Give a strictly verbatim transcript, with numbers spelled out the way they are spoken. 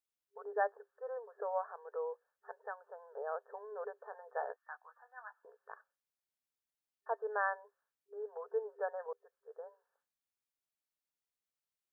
우리가 죽기를 무서워함으로 한평생 매어 종 노릇하는 자였다고 설명하십니다. 하지만 이 모든 이전의 모습들은